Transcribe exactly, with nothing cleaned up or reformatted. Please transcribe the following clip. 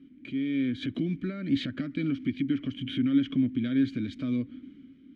que se cumplan y se acaten los principios constitucionales como pilares del Estado